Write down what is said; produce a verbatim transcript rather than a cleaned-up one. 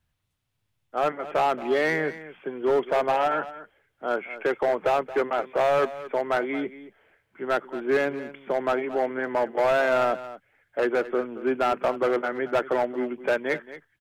Ah, je me sens bien. C'est une grosse honneur. Euh, je suis très contente que ma soeur, puis son mari, puis ma cousine, puis son mari vont venir me voir euh, être autorisés dans le temple de renommée de la Colombie-Britannique.